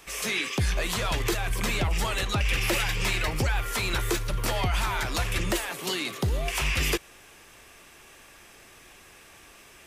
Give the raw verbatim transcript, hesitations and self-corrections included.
See, yo, that's me, I run it like a track meet, a rap fiend, I set the bar high like an athlete.